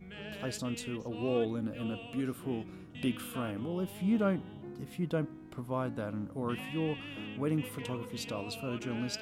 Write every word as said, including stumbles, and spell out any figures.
placed onto a wall in a, in a beautiful big frame. Well, if you don't, if you don't provide that, and, or if your wedding photography style, as photojournalist,